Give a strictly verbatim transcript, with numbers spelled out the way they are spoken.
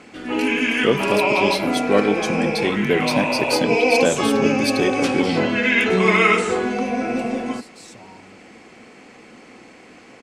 Both hospitals have struggled to maintain their tax-exempt status with the state of Illinois.